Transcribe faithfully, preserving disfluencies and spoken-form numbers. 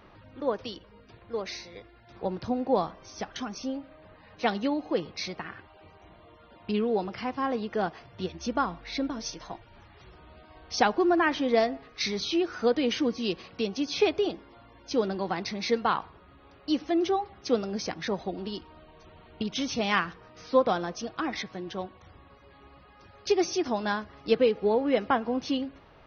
落地落实。我们通过小创新，让优惠直达。比如我们开发了一个点击报申报系统，小规模纳税人只需核对数据，点击确定就能够完成申报，一分钟就能够享受红利，比之前呀缩短了近二十分钟。这个系统呢也被国务院办公厅